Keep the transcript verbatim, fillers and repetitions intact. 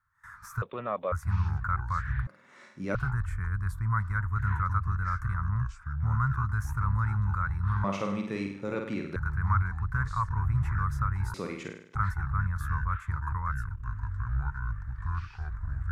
stăpâna bazinului carpatic. Iată de ce destui maghiari văd în tratatul de la Trianon momentul destrămării Ungariei, în urma așa numitei răpiri de către marile puteri a provinciilor sale istorice, Transilvania, Slovacia, Croația.